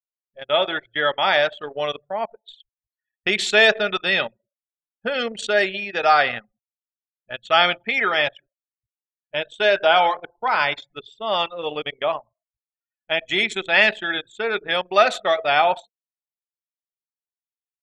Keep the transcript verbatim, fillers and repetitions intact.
and others Jeremias or one of the prophets. He saith unto them, Whom say ye that I am? And Simon Peter answered, and said, Thou art the Christ, the Son of the living God. And Jesus answered and said unto him, Blessed art thou,